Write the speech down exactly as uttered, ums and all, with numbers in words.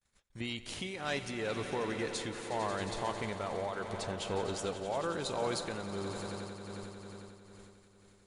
The key idea before we get too far in talking about water potential is that water is always going to move